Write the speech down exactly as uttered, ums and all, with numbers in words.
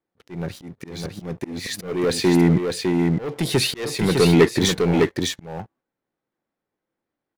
την αρχή της, αρχή με της ιστορίας, η, η, ό,τι είχε σχέση με τον ηλεκτρισμό,